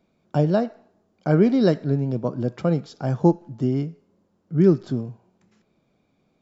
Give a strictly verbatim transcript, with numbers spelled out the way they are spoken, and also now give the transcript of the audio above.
I like I really like learning about electronics I hope they will too